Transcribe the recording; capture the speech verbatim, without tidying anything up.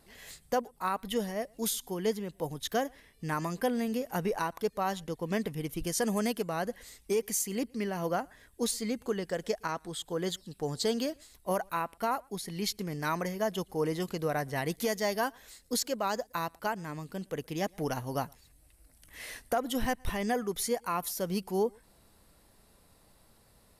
तब आप जो है उस कॉलेज में पहुंचकर नामांकन लेंगे। अभी आपके पास डॉक्यूमेंट वेरिफिकेशन होने के बाद एक स्लिप मिला होगा, उस स्लिप को लेकर के आप उस कॉलेज पहुंचेंगे और आपका उस लिस्ट में नाम रहेगा जो कॉलेजों के द्वारा जारी किया जाएगा। उसके बाद आपका नामांकन प्रक्रिया पूरा होगा। तब जो है फाइनल रूप से आप सभी को